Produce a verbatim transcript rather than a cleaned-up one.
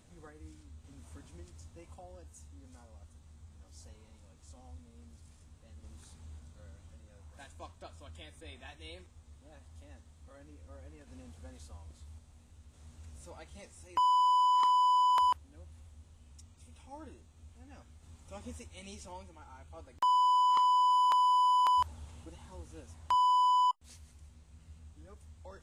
copyright infringement, they call it. You're not allowed to, you know, say any like song names, band names, or any other. Brand. That's fucked up. So I can't say that name. Yeah, I can, or any or any of the names of any songs. So I can't say. Nope. It's retarded. I know. So I can't say any songs on my iPod like. What the hell is this? Nope. Or